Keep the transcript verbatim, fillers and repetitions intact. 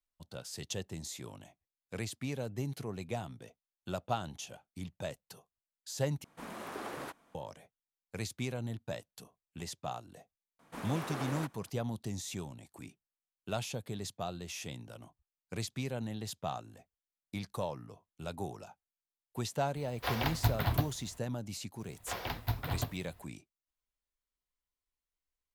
Nota se c'è tensione. Respira dentro le gambe, la pancia, il petto. Senti il cuore. Respira nel petto, le spalle. Molti di noi portiamo tensione qui. Lascia che le spalle scendano. Respira nelle spalle, il collo, la gola. Quest'area è connessa al tuo sistema di sicurezza. Respira qui.